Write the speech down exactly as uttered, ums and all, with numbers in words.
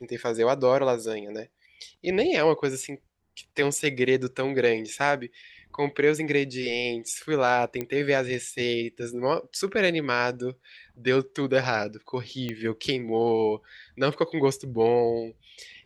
tentei fazer. Eu adoro lasanha, né? E nem é uma coisa assim que tem um segredo tão grande, sabe? Comprei os ingredientes, fui lá, tentei ver as receitas, mó- super animado, deu tudo errado. Ficou horrível, queimou, não ficou com gosto bom.